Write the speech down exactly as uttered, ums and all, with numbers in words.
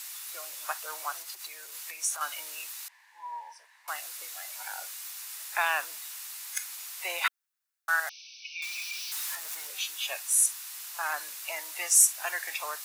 doing what they're wanting to do based on any rules or plans they might have. Um, they are kind of relationships, um, and this under control